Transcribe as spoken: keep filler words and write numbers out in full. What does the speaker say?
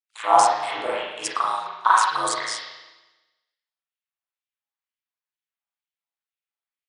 Frozen membrane is called osmosis.